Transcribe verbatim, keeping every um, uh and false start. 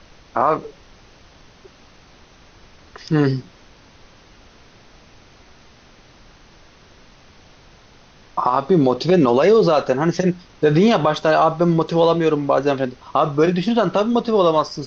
Abi, hı. Abi motivenin olayı o zaten. Hani sen dedin ya başta, abi ben motive olamıyorum bazen falan. Abi böyle düşünürsen tabii motive olamazsın